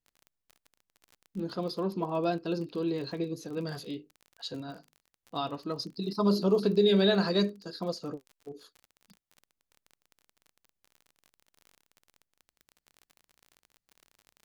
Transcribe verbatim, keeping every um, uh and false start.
من خمس حروف، ما هو بقى انت لازم تقول لي الحاجه دي بتستخدمها في ايه عشان اعرف. لو سبت لي خمس حروف الدنيا مليانه حاجات خمس حروف.